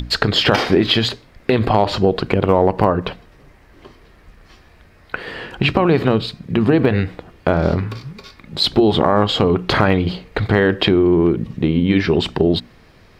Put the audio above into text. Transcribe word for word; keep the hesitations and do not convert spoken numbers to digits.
it's constructed, it's just impossible to get it all apart. As you probably have noticed, the ribbon um, spools are also tiny compared to the usual spools.